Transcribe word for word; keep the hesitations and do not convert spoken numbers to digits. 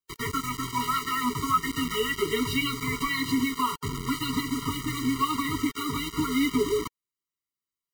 Eu tinha vergonha de rimar, muitas vezes, mas eu rimava e eu ficava encolhido.